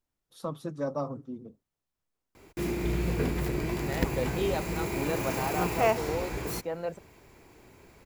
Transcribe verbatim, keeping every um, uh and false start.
सबसे ज्यादा होती है। मैं कल ही अपना कूलर बना रहा था, तो वो उसके अंदर